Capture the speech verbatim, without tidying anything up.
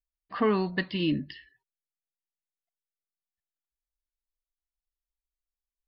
Crew bedient.